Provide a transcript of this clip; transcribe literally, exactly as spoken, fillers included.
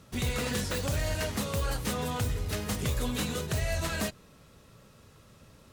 Pies, te duele el corazón y conmigo te